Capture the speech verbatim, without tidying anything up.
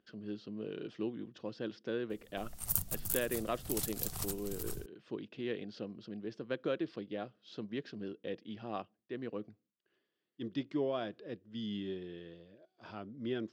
virksomhed, som øh, Flowview trods alt stadigvæk er. Altså der er det en ret stor ting at få, øh, få IKEA ind som, som investor. Hvad gør det for jer som virksomhed, at I har dem i ryggen? Jamen det gjorde, at, at vi øh, har mere end